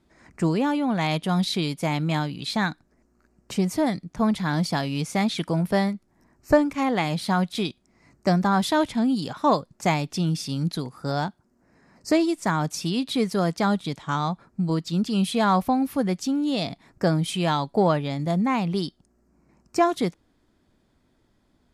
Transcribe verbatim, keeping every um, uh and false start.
主要用来装饰在庙宇上，尺寸通常小于三十公分，分开来烧制，等到烧成以后再进行组合。所以早期制作交趾陶不仅仅需要丰富的经验，更需要过人的耐力。交趾